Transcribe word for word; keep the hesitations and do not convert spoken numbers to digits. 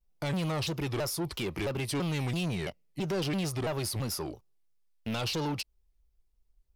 а не наши предрассудки, приобретенные мнения и даже не здравый смысл. Наше лучшее